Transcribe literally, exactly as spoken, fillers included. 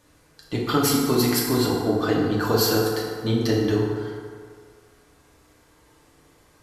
Les principaux exposants comprennent Microsoft, Nintendo,